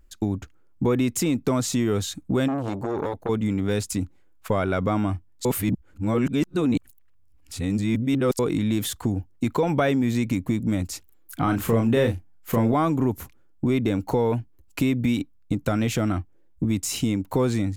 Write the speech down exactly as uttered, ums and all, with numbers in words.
old, but the thing turn serious when he go Oxford University for Alabama. So he since he leave school, he come buy music equipment, and from there, from one group wey dem call K B International with him cousins,